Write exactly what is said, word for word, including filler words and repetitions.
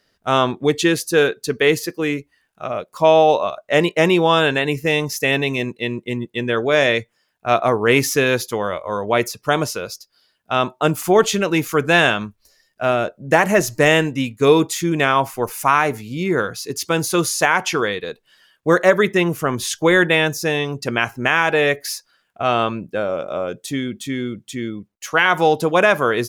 um, which is to to basically uh, call uh, any anyone and anything standing in in in, in their way uh, a racist or a, or a white supremacist. Um, unfortunately for them, uh, that has been the go-to now for five years. It's been so saturated, where everything from square dancing to mathematics, um, uh, uh, to to to travel to whatever is